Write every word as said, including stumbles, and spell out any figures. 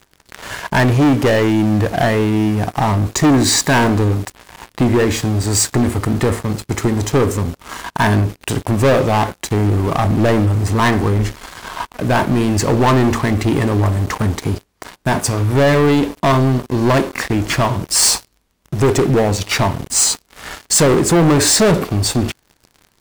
and he gained a um, two standard deviations a significant difference between the two of them. And to convert that to um, layman's language, that means a one in twenty in a one in twenty. That's a very unlikely chance that it was a chance. So it's almost certain some